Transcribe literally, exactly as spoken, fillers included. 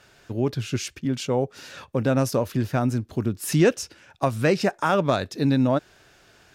erotische Spielshow. Und dann hast du auch viel Fernsehen produziert. Auf welche Arbeit in den neunzigern